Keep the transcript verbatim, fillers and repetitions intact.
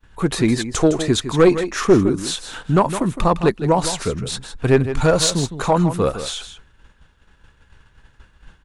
Socrates taught his great truths not from public rostrums, but in personal converse.